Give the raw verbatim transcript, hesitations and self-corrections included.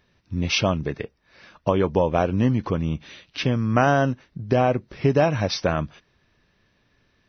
نشان بده. آیا باور نمی کنی که من در پدر هستم